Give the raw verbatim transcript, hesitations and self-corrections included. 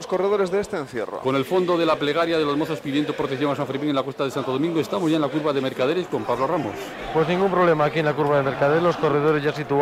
Los corredores de este encierro. Con el fondo de la plegaria de los mozos pidiendo protección a San Fermín en la costa de Santo Domingo, estamos ya en la curva de Mercaderes con Pablo Ramos. Pues ningún problema aquí en la curva de Mercaderes, los corredores ya situados.